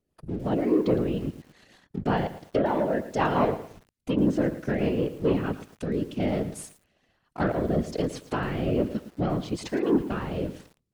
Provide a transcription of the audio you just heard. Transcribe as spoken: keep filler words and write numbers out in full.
what are you doing? But it all worked out. Things are great. We have three kids. Our oldest is five. Well, she's turning five